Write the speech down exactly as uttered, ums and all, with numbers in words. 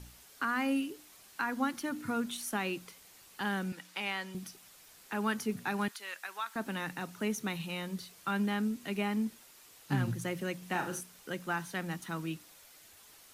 I I want to approach sight, um, and I want to I want to I walk up and I, I'll place my hand on them again, because um, mm. I feel like that was like last time. That's how we